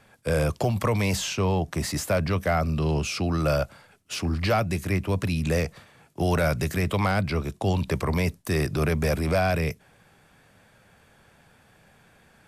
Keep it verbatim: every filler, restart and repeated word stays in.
eh, compromesso che si sta giocando sul, sul già decreto aprile, ora decreto maggio, che Conte promette dovrebbe arrivare